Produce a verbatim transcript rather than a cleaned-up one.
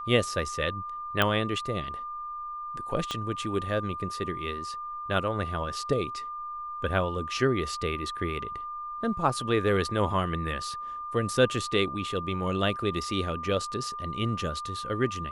"Yes," I said. "Now I understand. The question which you would have me consider is, not only how a state, but how a luxurious state is created. And possibly there is no harm in this, for in such a state we shall be more likely to see how justice and injustice originate.